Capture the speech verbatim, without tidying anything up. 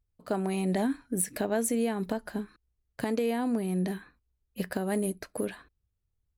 mwenda zikaba ziri aha mpaka kandi eya mwenda ekaba neetukura.